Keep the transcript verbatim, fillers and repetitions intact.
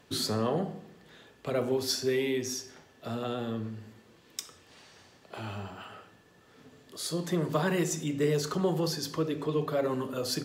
para vocês. Uh, uh, só tem várias ideias como vocês podem colocar o